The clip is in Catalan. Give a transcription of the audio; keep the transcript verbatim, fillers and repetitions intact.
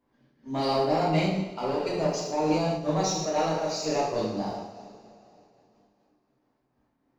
Malauradament, a l'Open d'Austràlia no va superar la tercera ronda.